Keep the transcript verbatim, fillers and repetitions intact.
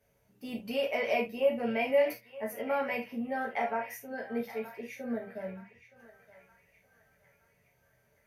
Die D L R G bemängelt, dass immer mehr Kinder und Erwachsene nicht richtig schwimmen können.